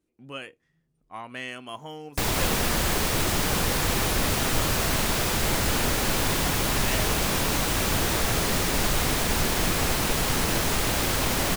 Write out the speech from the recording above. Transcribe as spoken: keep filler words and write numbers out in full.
But oh man, Mahomes.